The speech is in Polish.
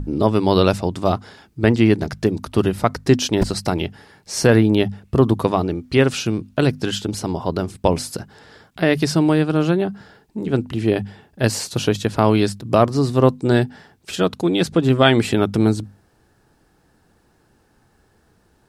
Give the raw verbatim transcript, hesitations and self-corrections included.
nowy model F V dwa będzie jednak tym, który faktycznie zostanie seryjnie produkowanym pierwszym elektrycznym samochodem w Polsce. A jakie są moje wrażenia? Niewątpliwie S sto sześć V jest bardzo zwrotny. W środku nie spodziewajmy się natomiast